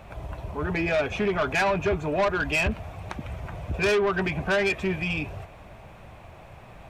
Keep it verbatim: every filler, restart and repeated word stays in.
We're going to be uh, shooting our gallon jugs of water again. Today we're going to be comparing it to the